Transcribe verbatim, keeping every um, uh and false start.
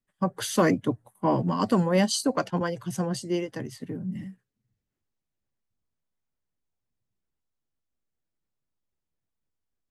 白菜とか、まあ、あともやしとかたまにかさ増しで入れたりするよね。